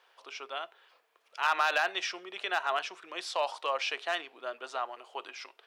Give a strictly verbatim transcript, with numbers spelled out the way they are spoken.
شدن عملا نشون میده که نه همشون فیلم‌های ساختار شکنی بودن به زمان خودشون.